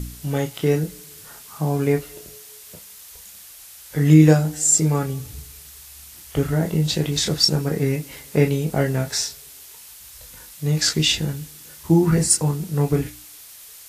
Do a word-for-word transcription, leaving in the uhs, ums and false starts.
Michael Howlett, Lila Simoni. The right answer is option number A, Annie Arnax. Next question. Who has won Nobel